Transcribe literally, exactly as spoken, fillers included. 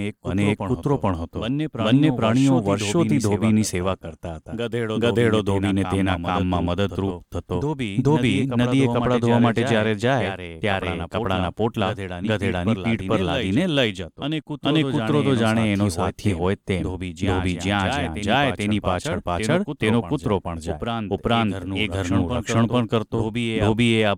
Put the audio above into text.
અને એક કૂતરો પણ હતો. બંને પ્રાણીઓ વર્ષોથી ધોબીની સેવા કરતા હતા. ગધેડો ધોબીને તેના કામમાં મદદરૂપ થતો. ધોબી નદીએ કપડાં ધોવા માટે જ્યારે જાય ત્યારે કપડાના પોટલા ગધેડાની પીઠ પર લાદીને લઈ જતો. અને કૂતરો તો જાણે એનો સાથી હોય તેમ ધોબી જ્યાં જાય તેની પાછળ પાછળ તેનો કૂતરો પણ જાય. ઉપરાંત એ ઘરનું રક્ષણ પણ કરતો. ધોબીએ આ